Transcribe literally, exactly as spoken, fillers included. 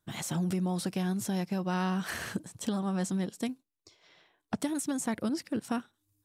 altså hun vil mig også gerne, så jeg kan jo bare tillade mig hvad som helst, ikke? Og det har han simpelthen sagt undskyld for.